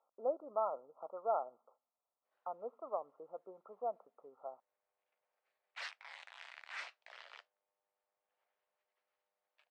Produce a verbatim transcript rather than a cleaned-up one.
Lady Myrie had arrived, and Mister Romsey had been presented to her.